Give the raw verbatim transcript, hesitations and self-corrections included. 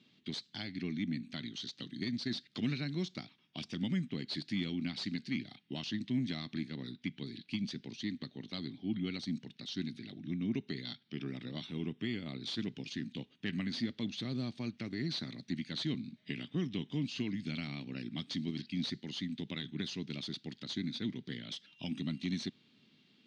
agroalimentarios estadounidenses como la langosta. Hasta el momento existía una asimetría. Washington ya aplicaba el tipo del quince por ciento acordado en julio a las importaciones de la Unión Europea, pero la rebaja europea al cero por ciento permanecía pausada a falta de esa ratificación. El acuerdo consolidará ahora el máximo del quince por ciento para el grueso de las exportaciones europeas, aunque mantiene ese